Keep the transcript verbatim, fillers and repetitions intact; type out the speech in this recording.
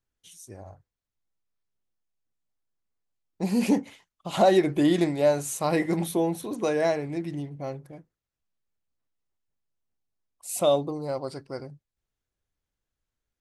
Ya. Hayır değilim yani, saygım sonsuz da yani ne bileyim kanka. Saldım ya bacakları.